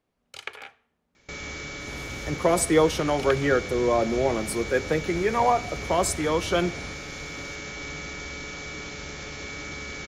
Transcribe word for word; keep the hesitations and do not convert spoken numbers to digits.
And cross the ocean over here to uh, New Orleans with it, thinking, you know what, across the ocean,